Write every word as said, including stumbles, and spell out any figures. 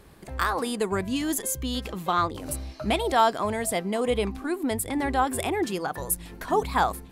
Ali, the reviews speak volumes. Many dog owners have noted improvements in their dog's energy levels, coat health,